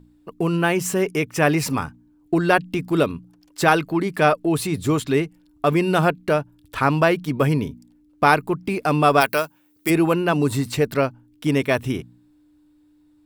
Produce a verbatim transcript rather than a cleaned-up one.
उन्नाइस सय एकचालिसमा उल्लाट्टिकुलम, चालकुडीका ओसी जोसले अविन्हट्ट थाम्बाईकी बहिनी पारकुट्टी अम्माबाट पेरुवन्नामुझी क्षेत्र किनेका थिए।